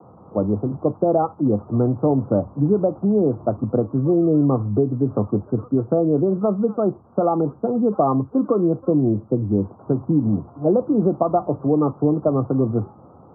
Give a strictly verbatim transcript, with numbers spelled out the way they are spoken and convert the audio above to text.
Kładzie helikoptera, jest męczące. Grzybek nie jest taki precyzyjny i ma zbyt wysokie przyspieszenie, więc zazwyczaj strzelamy wszędzie tam, tylko nie w to miejsce, gdzie jest przeciwnik. Lepiej wypada osłona członka naszego zespołu